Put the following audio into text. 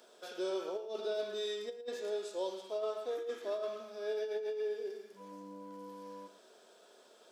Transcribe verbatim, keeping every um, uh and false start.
De woorden die Jezus ons gegeven heeft.